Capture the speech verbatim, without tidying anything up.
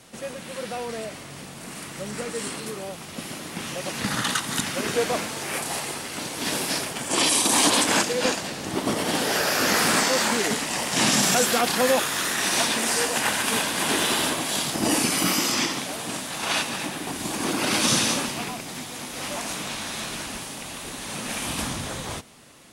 샌드급으로 나오네. 정자대 느낌으로. 봐봐. 여기 해봐. 다시 앞으로.